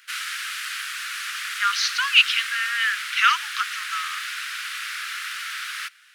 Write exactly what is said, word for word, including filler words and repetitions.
야, 수정이 걔는 대학원 갔잖아.